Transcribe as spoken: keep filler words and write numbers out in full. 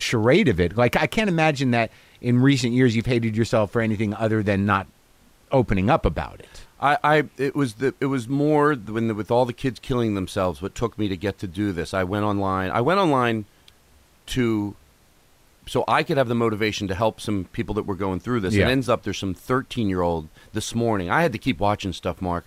charade of it. Like, I can't imagine that in recent years you've hated yourself for anything other than not opening up about it. I, I it was the it was more when the, with all the kids killing themselves, what took me to get to do this. I went online. I went online to so I could have the motivation to help some people that were going through this. Yeah. It ends up there's some thirteen year old this morning. I had to keep watching stuff, Mark.